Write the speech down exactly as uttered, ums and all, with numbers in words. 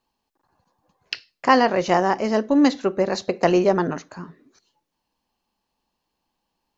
Cala Rajada és el punt més proper respecte a l'illa Menorca.